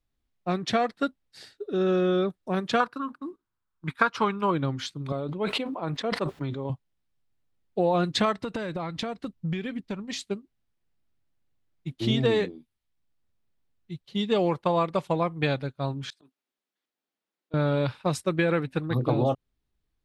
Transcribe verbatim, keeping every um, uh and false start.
Uncharted e, Uncharted'ın birkaç oyununu oynamıştım galiba. Dur bakayım, Uncharted mıydı o? O Uncharted, evet, Uncharted biri bitirmiştim. ikiyi de Hmm. ikiyi de ortalarda falan bir yerde kalmıştım. Ee, aslında bir ara bitirmek Kanka bu lazım.